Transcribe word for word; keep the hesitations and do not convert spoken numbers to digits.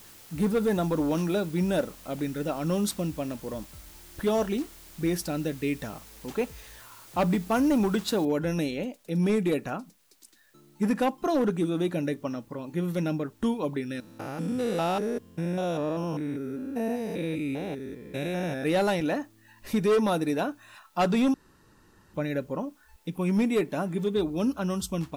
Give away number ஒன்ல winner அப்படின்றத announcement பண்ண போகிறோம் purely based on the data. Okay, அப்படி பண்ணி முடித்த உடனே இம்மீடியட்டாக இதுக்கப்புறம் ஒரு கிவ் அவே கண்டக்ட் பண்ண போகிறோம். கிவ் அவே நம்பர் டூ அப்படின்னு நிறையாலாம் இல்லை, இதே மாதிரி தான் அதையும் பண்ணிட போகிறோம். இப்போ இம்மீடியட்டாக கிவ் அவே ஒன் அனௌன்ஸ்மெண்ட்